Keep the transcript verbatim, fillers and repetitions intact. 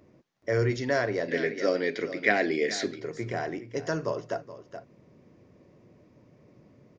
È originaria delle zone tropicali e subtropicali e talvolta